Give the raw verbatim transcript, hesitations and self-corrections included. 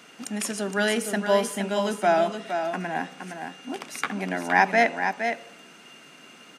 And this is a really is simple a really single, simple loop bow. I'm gonna, I'm gonna, whoops, I'm gonna wrap it, wrap it.